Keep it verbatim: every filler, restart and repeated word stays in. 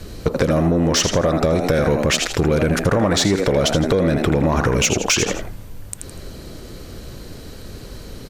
Tavoitteena on muun muassa parantaa Itä-Euroopasta tulleiden romanisiirtolaisten toimeentulomahdollisuuksia.